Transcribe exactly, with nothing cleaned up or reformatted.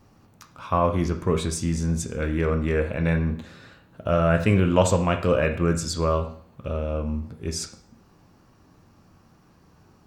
how he's approached the seasons uh, year on year. And then uh, I think the loss of Michael Edwards as well um, is